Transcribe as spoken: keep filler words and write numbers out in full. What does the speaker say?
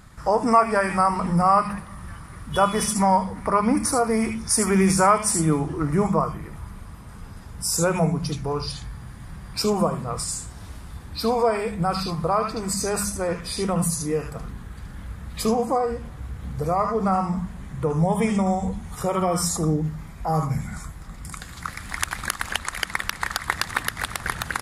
obnavljaju nam nadu da bismo promicali civilizaciju ljubavi. Svemogući Bože, čuvaj nas, čuvaj našu braću i sestre širom svijeta, čuvaj dragu nam domovinu Hrvatsku. Amen.